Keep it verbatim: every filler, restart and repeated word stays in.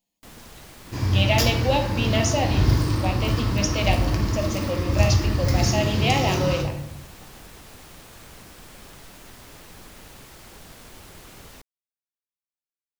Geralekuak bi nasa ditu, batetik bestera gurutzatzeko lurrazpiko pasabidea dagoela.